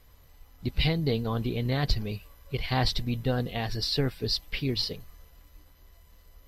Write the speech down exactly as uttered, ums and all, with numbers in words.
Depending on the anatomy, it has to be done as a surface piercing.